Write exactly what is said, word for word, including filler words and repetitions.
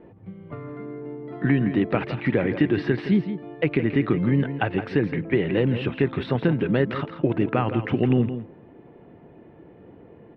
L'une des particularités de celle-ci est qu'elle était commune avec celle du P L M sur quelques centaines de mètres au départ de Tournon.